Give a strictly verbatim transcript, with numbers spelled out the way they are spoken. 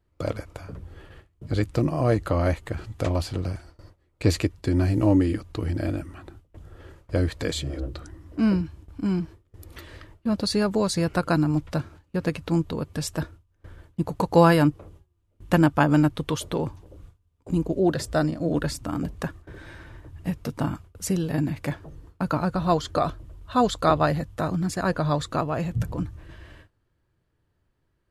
eletään. Ja sitten on aikaa ehkä tällaiselle keskittyä näihin omiin juttuihin enemmän ja yhteisiin juttuihin. Mm, mm. Joo, tosiaan vuosia takana, mutta jotenkin tuntuu, että sitä niin kuin koko ajan tänä päivänä tutustuu niin kuin uudestaan ja uudestaan. Että, että tota, silleen ehkä aika, aika hauskaa, hauskaa vaihetta. Onhan se aika hauskaa vaihetta, kun